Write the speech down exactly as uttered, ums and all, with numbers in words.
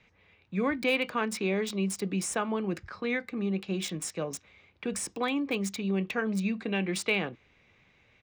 Your data concierge needs to be someone with clear communication skills to explain things to you in terms you can understand.